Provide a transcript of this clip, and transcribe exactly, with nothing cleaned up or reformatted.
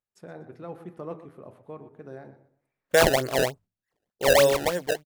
بس يعني بتلاقوا في تلاقي في الأفكار وكده يعني. فعلًا آه. والله بجد